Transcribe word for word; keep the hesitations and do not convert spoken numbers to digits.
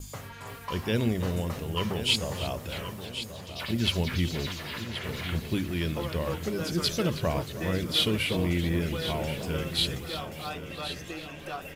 Like, they don't even want the liberal stuff out there. They just want people completely in the dark. But it's, it's been a problem, right? Social media and politics. And